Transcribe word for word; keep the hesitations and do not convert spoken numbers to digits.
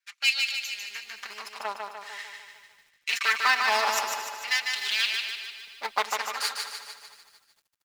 Es normal, es natural, me parece hermoso.